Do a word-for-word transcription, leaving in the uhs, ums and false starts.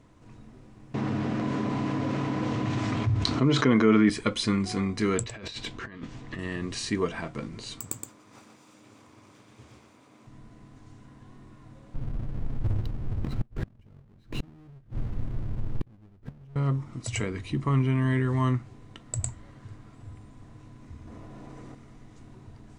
I'm just going to go to these Epsons and do a test print and see what happens. Let's try the coupon generator one.